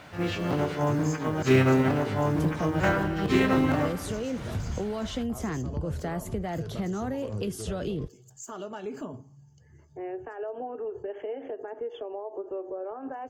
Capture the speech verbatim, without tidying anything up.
اسرائیل واشنگتن گفته است که در کنار اسرائیل. سلام علیکم. سلام و روز بخیر خدمت شما بزرگواران و